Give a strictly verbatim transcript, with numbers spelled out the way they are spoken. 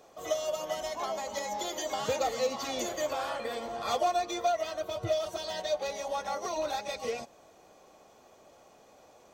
Big up A G. I wanna give a round of applause all of the way you wanna rule like a king.